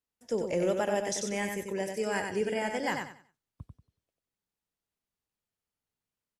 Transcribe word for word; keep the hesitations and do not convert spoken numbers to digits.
Europar Batasunean zirkulazioa librea dela?